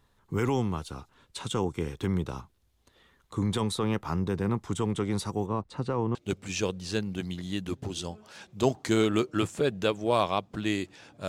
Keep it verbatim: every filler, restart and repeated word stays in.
외로움마저 찾아오게 됩니다. 긍정성에 반대되는 부정적인 사고가 찾아오는 de plusieurs dizaines de milliers d'opposants. Donc euh, le, le fait d'avoir appelé